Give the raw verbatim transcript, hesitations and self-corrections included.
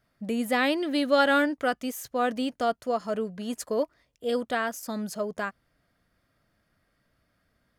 Design विवरण प्रतिस्पर्धी तत्त्वहरू बिचको एउटा सम्झौता।